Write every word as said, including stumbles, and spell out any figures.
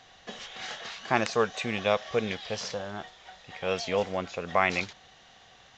kind of sort of tuned it up, put a new piston in it, because the old one started binding.